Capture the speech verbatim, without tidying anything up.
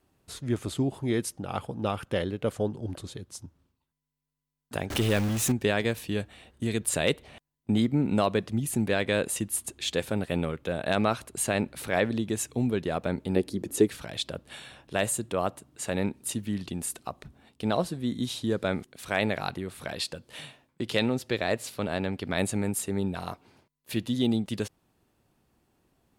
Wir versuchen jetzt nach und nach Teile davon umzusetzen. Danke, Herr Miesenberger, für Ihre Zeit. Neben Norbert Miesenberger sitzt Stefan Rennolter. Er macht sein freiwilliges Umweltjahr beim Energiebezirk Freistadt, leistet dort seinen Zivildienst ab. Genauso wie ich hier beim Freien Radio Freistadt. Wir kennen uns bereits von einem gemeinsamen Seminar. Für diejenigen, die das